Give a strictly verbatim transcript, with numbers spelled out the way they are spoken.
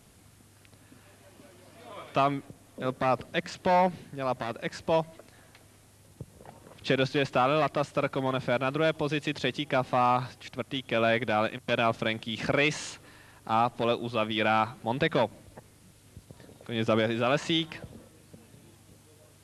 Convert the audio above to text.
Tam měl pát Expo, měla pát Expo. V čerstvě stále Latastar Comonefer na druhé pozici, třetí Kafa, čtvrtý Kelek, dále Imperial Franky, Chris a pole uzavírá Monteko. Konec zaběhlý Zalesík.